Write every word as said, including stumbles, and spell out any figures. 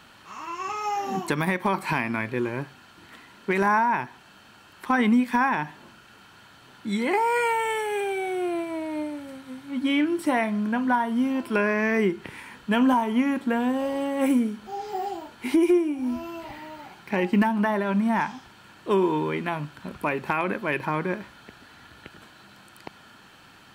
จะไม่ให้พ่อถ่ายหน่อยเลยเหรอเวลาพ่ออยู่นี่ค่ะเย้ยิ้มแฉ่งน้ำลายยืดเลยน้ำลายยืดเลยใครที่นั่งได้แล้วเนี่ยโอ้ยนั่งปล่อยเท้าด้วยปล่อยเท้าด้วย